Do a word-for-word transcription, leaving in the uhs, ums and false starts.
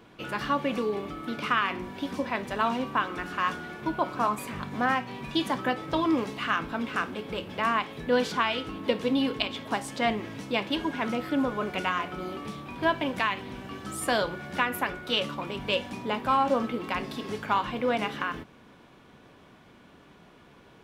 จะเข้าไปดูนิทานที่ครูแพมจะเล่าให้ฟังนะคะผู้ปกครองสามารถที่จะกระตุ้นถามคำถามเด็กๆได้โดยใช้ ดับเบิลยู เอช question อย่างที่ครูแพมได้ขึ้นมาบนกระดานนี้เพื่อเป็นการเสริมการสังเกตของเด็กๆและก็รวมถึงการคิดวิเคราะห์ให้ด้วยนะคะ